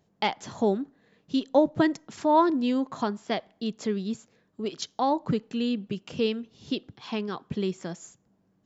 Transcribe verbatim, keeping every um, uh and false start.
At home, he opened four new concept eateries which all quickly became hip hangout places